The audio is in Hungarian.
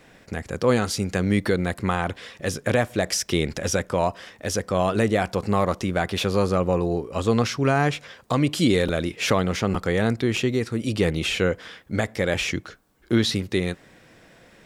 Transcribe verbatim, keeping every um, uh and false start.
Tehát olyan szinten működnek már ez reflexként ezek a, ezek a legyártott narratívák és az azzal való azonosulás, ami kiérleli sajnos annak a jelentőségét, hogy igenis megkeressük őszintén